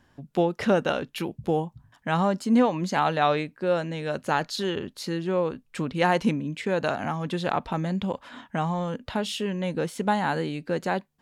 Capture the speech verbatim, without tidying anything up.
播客的主播。然后今天我们想要聊一个那个杂志，其实就主题还挺明确的，然后就是 Apartamento， 然后它是那个西班牙的一个家